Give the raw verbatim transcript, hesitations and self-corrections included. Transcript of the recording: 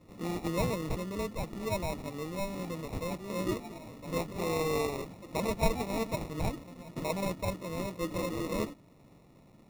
Y, y bueno, diciéndole aquí a la familia de nosotros todos, de que vamos a estar con ellos hasta el final, vamos a estar con ellos,